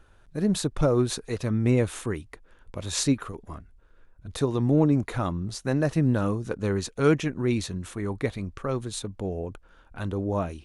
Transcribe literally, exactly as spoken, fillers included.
Let him suppose it a mere freak, but a secret one. Until the morning comes, then let him know that there is urgent reason for your getting Provis aboard and away.